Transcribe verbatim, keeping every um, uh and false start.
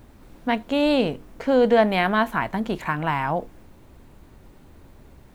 แม็กกี้คือเดือนนี้มาสายตั้งกี่ครั้งแล้ว